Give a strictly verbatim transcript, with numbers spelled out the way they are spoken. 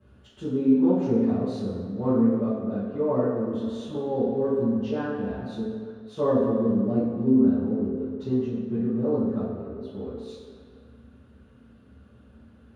to the Moultrie house and wondering about the backyard, there was a small orphan jackass, a sorrowful little light blue animal with a tinge of bitter melancholy in his voice.